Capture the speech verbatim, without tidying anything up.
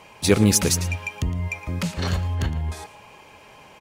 Зернистость.